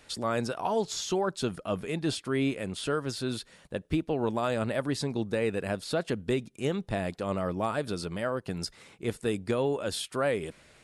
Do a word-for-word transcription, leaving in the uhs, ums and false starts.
lines, all sorts of, of industry and services that people rely on every single day that have such a big impact on our lives as Americans if they go astray.